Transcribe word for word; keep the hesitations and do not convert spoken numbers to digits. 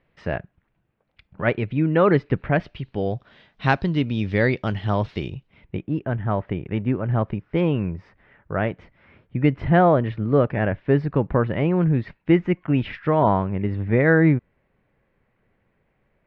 set, right? If you notice, depressed people happen to be very unhealthy. They eat unhealthy. They do unhealthy things, right? You could tell and just look at a physical person. Anyone who's physically strong, it is very